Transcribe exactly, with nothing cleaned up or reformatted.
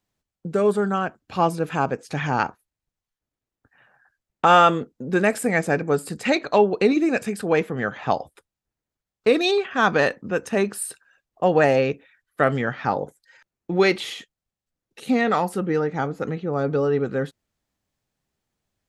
those are not positive habits to have. Um, the next thing I said was to take oh, anything that takes away from your health. Any habit that takes away from your health, which can also be like habits that make you a liability, but there's